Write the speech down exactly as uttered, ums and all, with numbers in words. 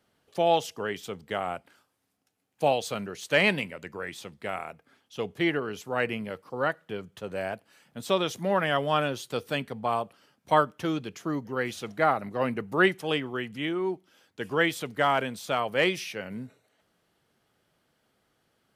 false grace of God, false understanding of the grace of God. So Peter is writing a corrective to that. And so this morning I want us to think about part two, the true grace of God. I'm going to briefly review the grace of God in salvation.